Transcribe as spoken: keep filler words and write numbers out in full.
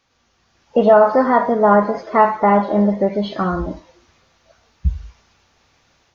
It also had the largest cap badge in the British Army.